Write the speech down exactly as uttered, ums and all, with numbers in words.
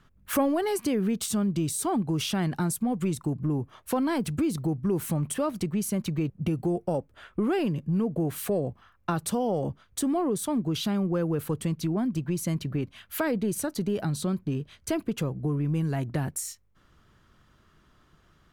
From Wednesday reach Sunday, sun go shine and small breeze go blow. For night, breeze go blow from twelve degrees centigrade, they go up. Rain no go fall at all. Tomorrow, sun go shine well well for twenty-one degrees centigrade. Friday, Saturday and Sunday, temperature go remain like that.